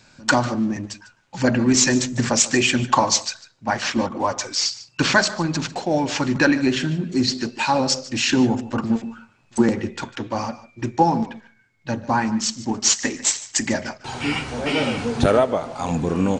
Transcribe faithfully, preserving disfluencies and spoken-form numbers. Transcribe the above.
government over the recent devastation caused by floodwaters. The first point of call for the delegation is the Palace the Show of Borno, where they talked about the bond that binds both states together. Taraba and Borno